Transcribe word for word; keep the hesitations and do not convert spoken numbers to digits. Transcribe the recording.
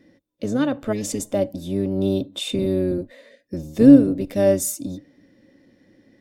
It's not a process that you need to do because